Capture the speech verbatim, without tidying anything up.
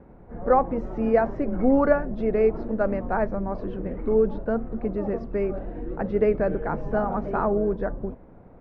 propicia, assegura direitos fundamentais à nossa juventude, tanto no que diz respeito a direito à educação, à saúde, à cultura.